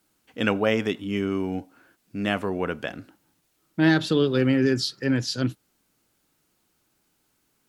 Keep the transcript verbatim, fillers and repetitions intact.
in a way that you never would have been. Absolutely. I mean, it's, and it's,